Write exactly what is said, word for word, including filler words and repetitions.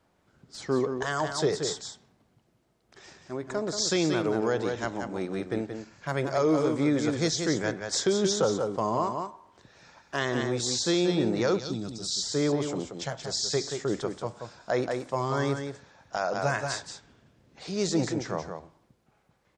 throughout it. And we've kind of seen that already, haven't we? We've been having overviews of history. We've had two so far. And we've seen in the opening of the seals from chapter six through to eight five uh, that he is in control.